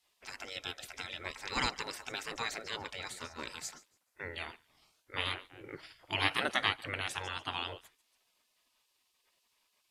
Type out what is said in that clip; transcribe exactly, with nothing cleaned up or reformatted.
tuota J P-stä tyyliin. Se on odottamassa, että mä sen toisen ammatin jossain vaiheessa. Mm, joo. Mä oletan, että kaikki menee samalla tavalla, mutta